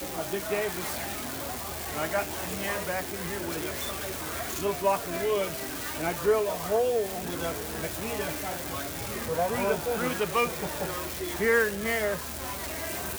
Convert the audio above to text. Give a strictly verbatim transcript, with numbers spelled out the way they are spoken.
Uh, Dick Davis, and I got a hand back in here with a little block of wood, and I drilled a hole with a Makita through the, through the boot here and here.